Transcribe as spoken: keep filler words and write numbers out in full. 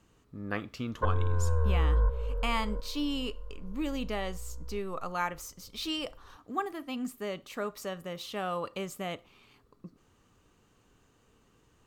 nineteen twenties. Yeah. And she really does do a lot of... She... One of the things, the tropes of the show is that